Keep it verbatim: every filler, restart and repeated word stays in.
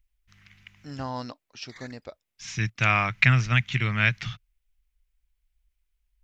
Non, non, je connais pas. C'est à quinze vingt kilomètres